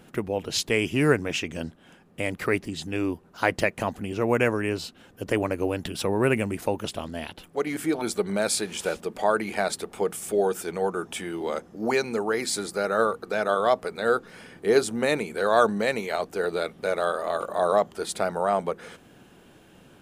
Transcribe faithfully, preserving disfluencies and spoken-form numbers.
comfortable to stay here in Michigan and create these new high-tech companies or whatever it is that they want to go into. So we're really going to be focused on that. What do you feel is the message that the party has to put forth in order to uh, win the races that are that are up? And there is many. There are many out there that, that are, are, are up this time around. But